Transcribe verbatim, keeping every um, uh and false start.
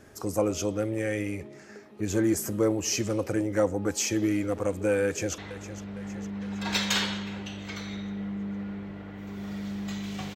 Wszystko zależy ode mnie i jeżeli byłem uczciwy na treningach wobec siebie i naprawdę ciężko, ciężko, ciężko.